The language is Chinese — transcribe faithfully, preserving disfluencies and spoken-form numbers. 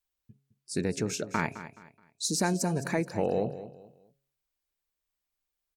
指的就是爱。十三章的开头，